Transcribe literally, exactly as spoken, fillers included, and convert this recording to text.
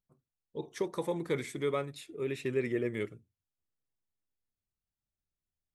O çok kafamı karıştırıyor. Ben hiç öyle şeylere gelemiyorum.